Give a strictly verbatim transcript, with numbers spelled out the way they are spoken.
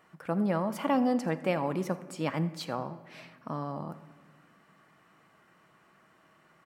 그럼요. 사랑은 절대 어리석지 않죠. 어,